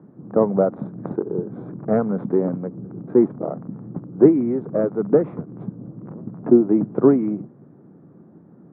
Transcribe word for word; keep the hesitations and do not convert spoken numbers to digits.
talking about amnesty and the ceasefire. These as additions to the three